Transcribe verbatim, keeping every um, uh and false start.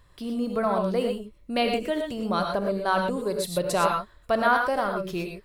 ਯਕੀਨੀ ਬਣਾਉਣ ਲਈ ਮੈਡੀਕਲ ਟੀਮਾਂ ਤਮਿਲਨਾਡੂ ਵਿੱਚ ਬਚਾਅ ਪਨਾਹ ਘਰਾਂ ਵਿਖੇ